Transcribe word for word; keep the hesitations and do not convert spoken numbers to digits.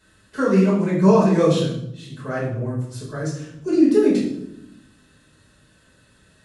Curly, you don't want to go off the ocean, she cried in mournful surprise. What are you doing to